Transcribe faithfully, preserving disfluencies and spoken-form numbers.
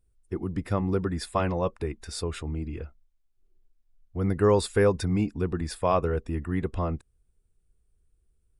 It would become Liberty's final update to social media. When the girls failed to meet Liberty's father at the agreed-upon